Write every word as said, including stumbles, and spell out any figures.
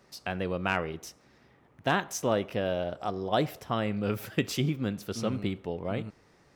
and they were married. That's like a, a lifetime of achievements for some mm. people, right? Mm.